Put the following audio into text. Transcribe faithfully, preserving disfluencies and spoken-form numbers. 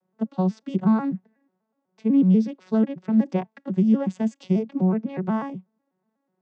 The pulse beat on. Tinny music floated from the deck of the U S S Kidd moored nearby.